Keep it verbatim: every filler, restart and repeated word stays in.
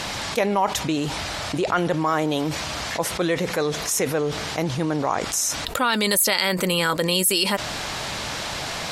cannot be the undermining of political, civil and human rights. Prime Minister Anthony Albanese had